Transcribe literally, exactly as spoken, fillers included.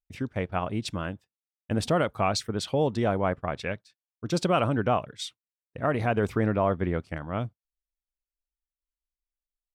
through PayPal each month, and the startup costs for this whole D I Y project were just about one hundred dollars. They already had their three hundred dollars video camera.